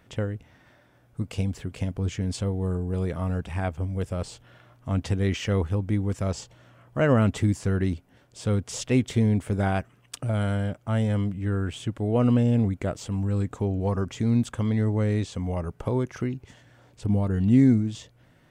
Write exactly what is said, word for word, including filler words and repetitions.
Terry, who came through Camp Lejeune. So we're really honored to have him with us on today's show. He'll be with us right around two thirty. So stay tuned for that. Uh, I am your Super Waterman. We got some really cool water tunes coming your way, some water poetry, some water news,